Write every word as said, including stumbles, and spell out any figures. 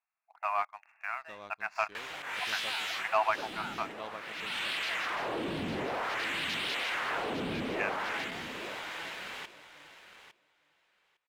O que estava a acontecer? Estava a acontecer. A pensar que o final vai compensar. O final vai compensar.